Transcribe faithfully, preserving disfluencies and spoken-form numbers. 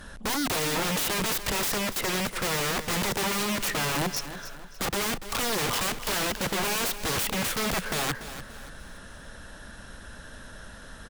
One day when she was pacing to and fro under the lime trees, a black crow hopped out of a rose bush in front of her.